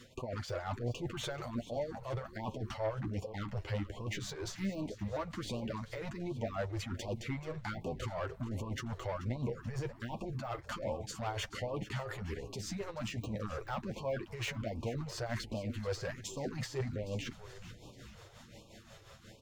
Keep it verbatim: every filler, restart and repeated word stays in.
products at Apple, two percent on all other Apple Card with Apple Pay purchases, and one percent on anything you buy with your titanium Apple Card or virtual card number. Visit apple.co slash card calculator to see how much you can earn. Apple Card issued by Goldman Sachs Bank U S A, Salt Lake City branch.